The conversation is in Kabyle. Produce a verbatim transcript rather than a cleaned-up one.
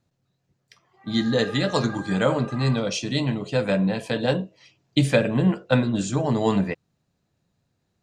Yella diɣ deg ugraw n tnin u ɛecrin n ukabar n Afalan, ifernen amenzu n wunbir.